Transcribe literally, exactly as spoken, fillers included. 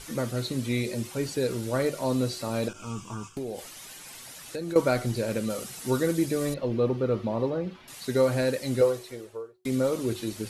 by pressing G and place it right on the side of our pool. Then go back into edit mode. We're going to be doing a little bit of modeling, so go ahead and go into vertex mode, which is this